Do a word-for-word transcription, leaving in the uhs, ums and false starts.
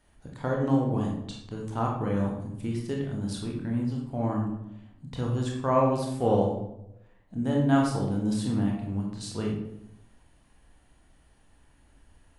The Cardinal went to the top rail and feasted on the sweet grains of corn until his craw was full, and then nestled in the sumac and went to sleep.